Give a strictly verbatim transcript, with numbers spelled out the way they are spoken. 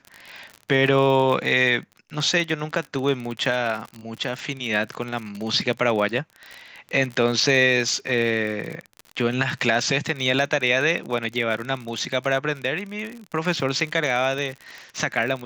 Pero eh, no sé, yo nunca tuve mucha, mucha afinidad con la música paraguaya. Entonces, eh, yo en las clases tenía la tarea de, bueno, llevar una música para aprender y mi profesor se encargaba de sacar la